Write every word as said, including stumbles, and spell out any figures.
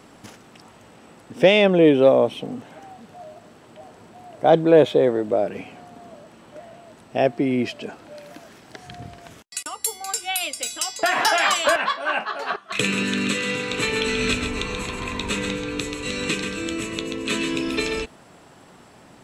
The family is awesome. God bless everybody. Happy Easter. Só pulmão, gente. Só pulmão.